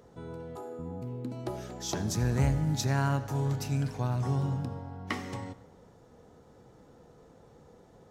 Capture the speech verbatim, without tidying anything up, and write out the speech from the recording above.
顺着脸颊不停滑落，